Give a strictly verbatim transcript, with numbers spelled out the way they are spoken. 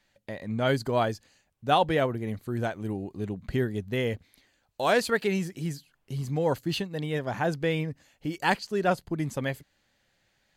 and those guys, they'll be able to get him through that little little period there. I just reckon he's he's he's more efficient than he ever has been. He actually does put in some effort.